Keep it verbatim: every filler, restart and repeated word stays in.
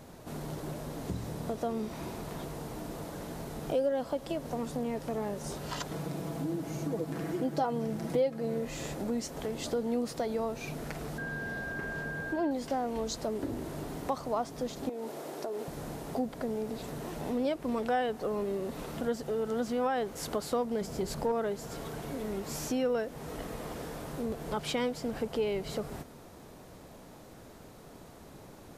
Потом играю в хоккей, потому что мне это нравится. Ну, что? Ну, там бегаешь быстро, что не устаешь. Ну, не знаю, может, там похвастаешь там кубками или что. Мне помогает, он раз, развивает способности, скорость, силы. Общаемся на хоккее, все.